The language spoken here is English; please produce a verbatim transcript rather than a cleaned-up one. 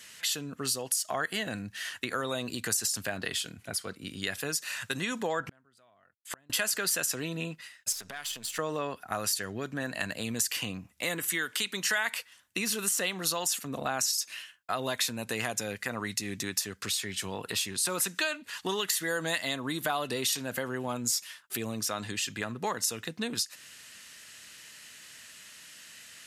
results are in the Erlang Ecosystem Foundation. That's what E E F is. The new board members are Francesco Cesarini, Sebastian Strollo, Alistair Woodman, and Amos King. And if you're keeping track, these are the same results from the last election that they had to kind of redo due to procedural issues. So it's a good little experiment and revalidation of everyone's feelings on who should be on the board. So good news.